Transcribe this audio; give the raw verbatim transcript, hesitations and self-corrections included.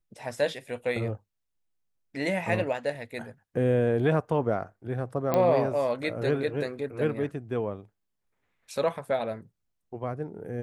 متحسهاش افريقيه، اه ليها حاجه اه لوحدها كده. آه، ليها طابع ليها طابع اه مميز، اه، آه، جدا غير جدا غير غير جدا بقية يعني. الدول. بصراحه فعلا. وبعدين